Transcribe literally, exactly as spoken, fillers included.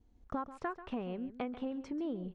Klopstock came and came to me.